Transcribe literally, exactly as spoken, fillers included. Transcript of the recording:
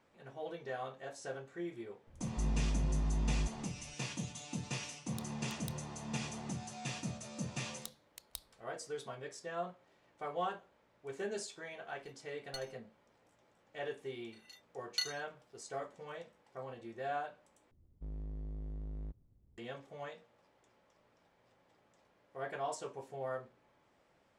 and holding down F seven preview. Alright, so there's my mix down. If I want, within the screen, I can take and I can edit the, or trim the start point, if I want to do that. The end point. Or I can also perform